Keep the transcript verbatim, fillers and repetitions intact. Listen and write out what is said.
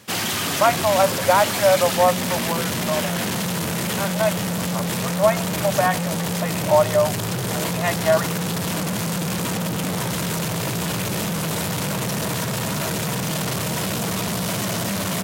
Michael, I forgot you have a love for words on it. Not, not, um, do I need to go back and replay the audio we had Gary?